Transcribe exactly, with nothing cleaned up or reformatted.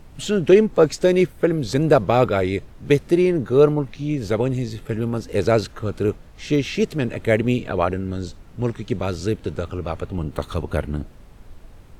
سٕنٛز دوٚیِم پٲکِستٲنۍ فِلم زِنٛدہ بھاگ آیہِ بہتٔریٖن غٲر مُلکی زبانہِ ہِنٛزِ فِلمہِ منٛز اعزاز خٲطرٕ شیٚیہِ شیٖتھ مٮ۪ن ایٚکیڈمی ایٚوارڈن منٛز مُلکٕکہِ باضٲبطہٕ دٲخلہٕ باپتھ منتخب کرنہٕ۔